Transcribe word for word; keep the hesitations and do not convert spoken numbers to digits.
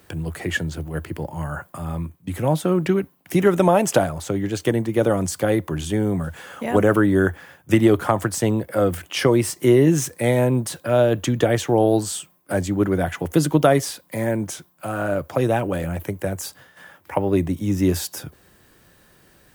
and locations of where people are. Um, you can also do it theater of the mind style. So you're just getting together on Skype or Zoom or yeah. whatever your video conferencing of choice is, and uh, do dice rolls as you would with actual physical dice, and uh, play that way. And I think that's probably the easiest